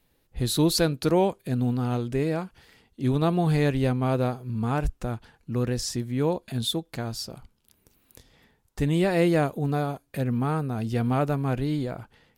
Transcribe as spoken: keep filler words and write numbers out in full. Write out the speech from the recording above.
Jesús entró en una aldea y una mujer llamada Marta lo recibió en su casa. Tenía ella una hermana llamada María,